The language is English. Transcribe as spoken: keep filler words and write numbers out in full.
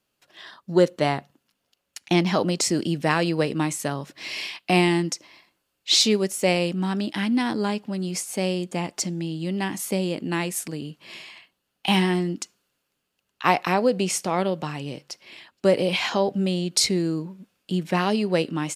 with that and help me to evaluate myself. And she would say, Mommy, I not like when you say that to me. You not say it nicely. And I, I would be startled by it, but it helped me to evaluate myself